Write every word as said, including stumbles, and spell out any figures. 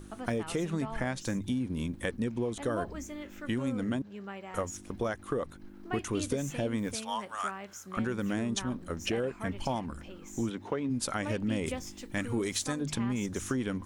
I occasionally passed an evening at Niblo's and garden, viewing the men of the Black Crook, which was then having its long run under the management of Jarrett and Palmer, whose acquaintance I had made, and who extended to me the freedom